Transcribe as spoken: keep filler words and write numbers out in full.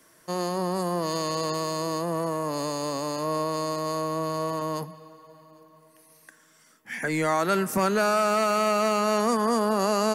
حي على الفلاح